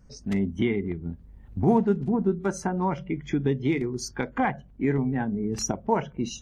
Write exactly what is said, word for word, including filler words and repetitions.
дерево. Будут, будут босоножки к чудо-дереву скакать, и румяные сапожки